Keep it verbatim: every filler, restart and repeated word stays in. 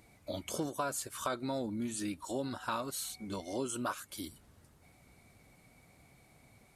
On trouvera ces fragments au musée Groam House de Rosemarkie.